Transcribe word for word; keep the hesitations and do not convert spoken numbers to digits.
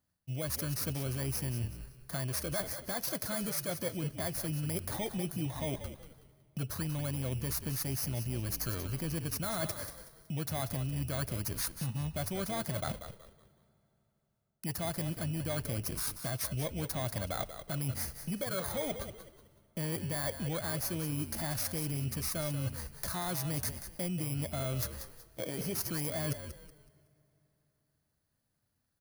Western civilization kind of stuff. That, that's the kind of stuff that would actually make hope make you hope the premillennial dispensational view is true. Because if it's not, we're talking new Dark Ages. Mm-hmm. That's what we're talking about. You're talking a new Dark Ages. That's what we're talking about. I mean, you better hope uh, that we're actually cascading to some cosmic ending of uh, history as